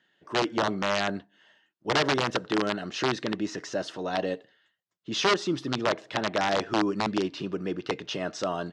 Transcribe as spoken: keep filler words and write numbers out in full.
great young man. Whatever he ends up doing, I'm sure he's going to be successful at it. He sure seems to me like the kind of guy who an N B A team would maybe take a chance on.